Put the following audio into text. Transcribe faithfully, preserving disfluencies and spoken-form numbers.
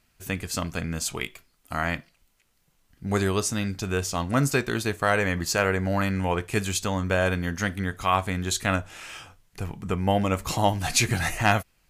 think of something this week, all right? Whether you're listening to this on Wednesday, Thursday, Friday, maybe Saturday morning while the kids are still in bed and you're drinking your coffee and just kind of the, the moment of calm that you're going to have.